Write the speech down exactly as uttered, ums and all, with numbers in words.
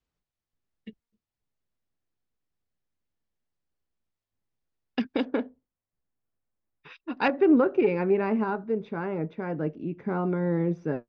I've been looking. I mean, I have been trying. I've tried like e-commerce